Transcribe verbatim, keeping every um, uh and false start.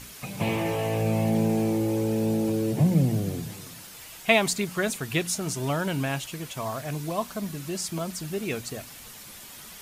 Hey, I'm Steve Prince for Gibson's Learn and Master Guitar, and welcome to this month's video tip.